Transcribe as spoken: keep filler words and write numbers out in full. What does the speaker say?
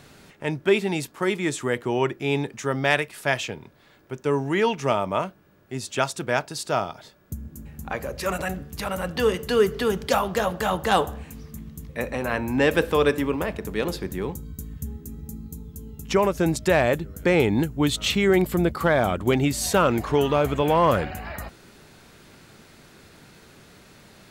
and beaten his previous record in dramatic fashion. But the real drama is just about to start. I go, Jonathan, Jonathan, do it, do it, do it, go, go, go, go. And, and I never thought that he would make it, to be honest with you. Jonathan's dad, Ben, was cheering from the crowd when his son crawled over the line.